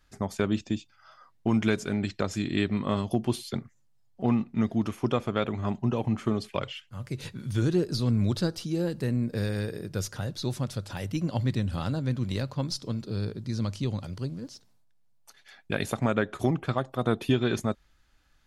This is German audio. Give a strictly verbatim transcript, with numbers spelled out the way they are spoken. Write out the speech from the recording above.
ist noch sehr wichtig. Und letztendlich, dass sie eben äh, robust sind und eine gute Futterverwertung haben und auch ein schönes Fleisch. Okay. Würde so ein Muttertier denn äh, das Kalb sofort verteidigen, auch mit den Hörnern, wenn du näher kommst und äh, diese Markierung anbringen willst? Ja, ich sag mal, der Grundcharakter der Tiere ist